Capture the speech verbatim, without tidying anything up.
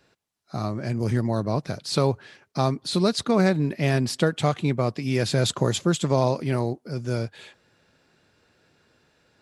Um, and we'll hear more about that. So, um, so let's go ahead and, and start talking about the E S S course. First of all, you know, the